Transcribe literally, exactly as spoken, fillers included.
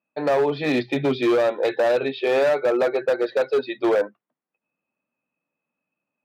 nagusi instituzioan, eta herri xeheak aldaketak eskatzen zituen.